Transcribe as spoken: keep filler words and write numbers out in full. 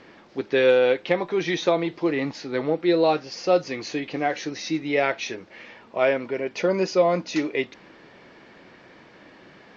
with the chemicals you saw me put in, so there won't be a lot of sudsing, so you can actually see the action. I am going to turn this on to a